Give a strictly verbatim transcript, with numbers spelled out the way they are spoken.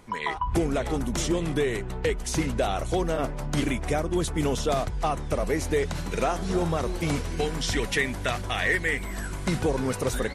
Con la conducción de Exilda Arjona y Ricardo Espinosa a través de Radio Martí once ochenta A M y por nuestras frecuencias.